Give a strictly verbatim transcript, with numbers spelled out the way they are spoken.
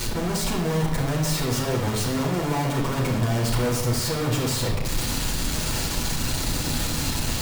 When Mister Ward commenced his labors, the only logic recognized was the syllogistic.